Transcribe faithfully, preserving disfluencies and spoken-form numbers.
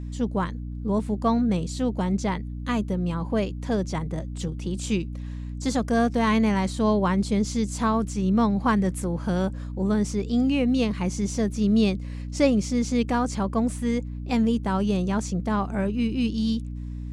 术馆罗浮宫美术馆展爱的描绘特展的主题曲。这首歌对艾内来说完全是超级梦幻的组合，无论是音乐面还是设计面，摄影师是高桥公司， M V 导演邀请到儿玉玉一，